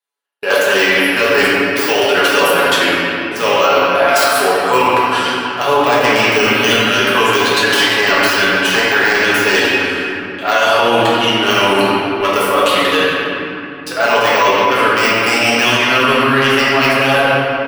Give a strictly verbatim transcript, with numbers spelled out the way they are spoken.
that they that they've pulled themselves into. So I ask for hope. I hope I can meet them in the COVID detention camps and shake their hand and say, I hope you know what the fuck you did. I don't think I'll ever be a million of them or anything like that.